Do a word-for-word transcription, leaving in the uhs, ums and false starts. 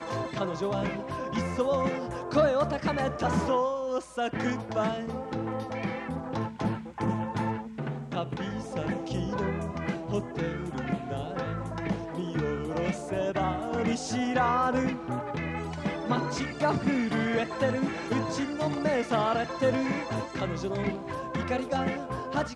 彼女は一層声を高めたそうさグッバイ旅先のホテルなら見下ろせば見知らぬ街が震えてる打ちのめされてる彼女の怒りが